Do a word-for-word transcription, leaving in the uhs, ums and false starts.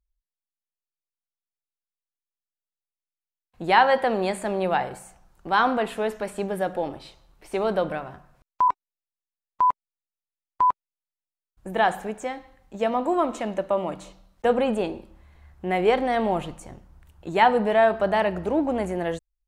Я в этом не сомневаюсь. Вам большое спасибо за помощь. Всего доброго. Здравствуйте. Я могу вам чем-то помочь? Добрый день. Наверное, можете. Я выбираю подарок другу на день рождения.